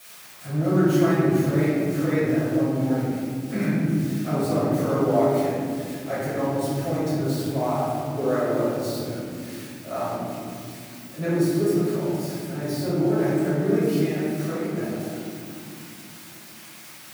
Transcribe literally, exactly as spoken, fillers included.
I remember trying to pray, pray that one morning. I was on a prayer walk, and I could almost point to the spot where I was. Um, and it was difficult. And I said, Lord, I, I really can't pray that.